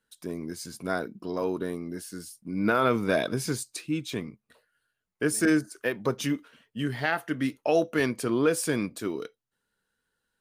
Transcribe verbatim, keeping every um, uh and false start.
This is not gloating. This is none of that. This is teaching. This is, but you you have to be open to listen to it.